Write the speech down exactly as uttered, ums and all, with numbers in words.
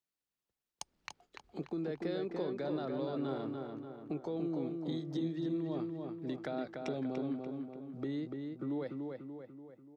Mkundeken ko gana lona nkong ijin vinua lika klaman be lue.